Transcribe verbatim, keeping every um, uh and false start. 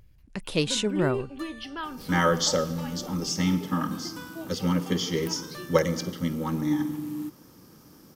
Acacia Road. Marriage ceremonies on the same terms as one officiates weddings between one man.